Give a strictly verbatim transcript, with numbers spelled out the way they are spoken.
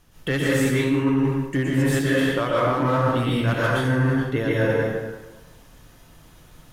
Deswegen dünstet Dagmar die Latten der